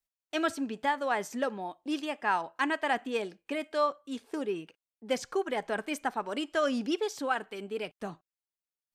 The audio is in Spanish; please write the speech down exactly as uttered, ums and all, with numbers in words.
Hemos invitado a Slomo, Lidia Cao, Ana Taratiel, Creto y Zurich. Descubre a tu artista favorito y vive su arte en directo.